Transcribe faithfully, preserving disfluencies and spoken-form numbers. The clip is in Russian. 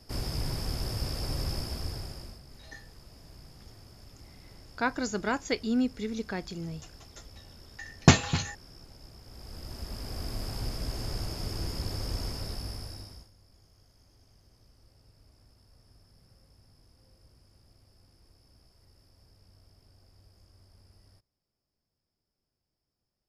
Как разобраться ими привлекательной?